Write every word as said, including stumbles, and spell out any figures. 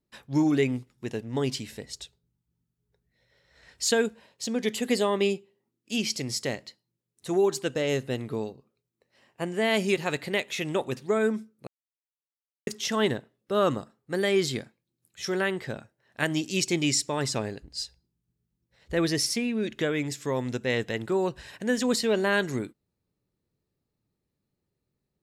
ruling with a mighty fist. So Samudra took his army east instead, towards the Bay of Bengal, and there he would have a connection not with Rome, but with China, Burma, Malaysia, Sri Lanka, and the East Indies Spice Islands. There was a sea route going from the Bay of Bengal, and there's also a land route.